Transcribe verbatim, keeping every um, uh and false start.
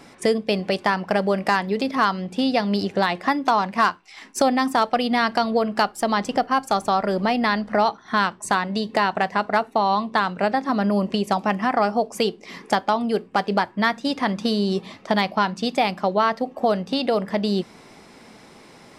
ซึ่งเป็นไปตามกระบวนการยุติธรรมที่ยังมีอีกหลายขั้นตอนค่ะส่วนนางสาวปรินากังวลกับสมาชิกภาพสสหรือไม่นั้นเพราะหากศาลฎีกาประทับรับฟ้องตามรัฐธรรมนูญปีสองพันห้าร้อยหกสิบจะต้องหยุดปฏิบัติหน้าที่ทันทีทนายความชี้แจงค่ะว่าทุกคนที่โดนคดี